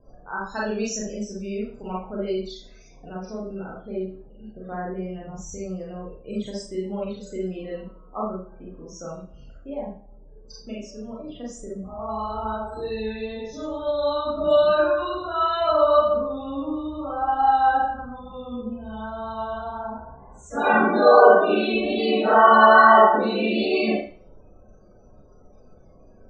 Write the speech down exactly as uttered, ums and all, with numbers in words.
I had a recent interview for my college, and I told them that I played the violin and I sing, you know, interested, more interested in me than other people. So, yeah, makes it more interesting.